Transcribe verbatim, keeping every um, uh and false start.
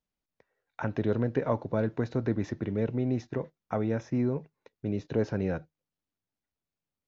Anteriormente a ocupar el puesto de viceprimer ministro había sido ministro de Sanidad.